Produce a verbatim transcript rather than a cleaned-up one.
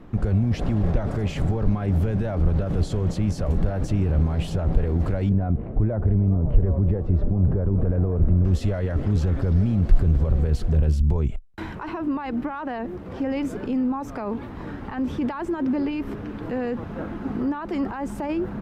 Încă nu știu dacă își vor mai vedea vreodată soții sau tații rămași sapere Ucraina. Cu lacrimi în ochi, refugiații spun că rudele lor din Rusia îi acuză că mint când vorbesc de război. I have my brother, he lives in Moscow and he does not believe uh, not in I say